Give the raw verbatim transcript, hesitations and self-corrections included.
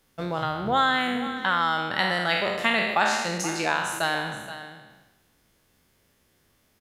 one-on-one? Um, and then like what kind of questions did you ask them?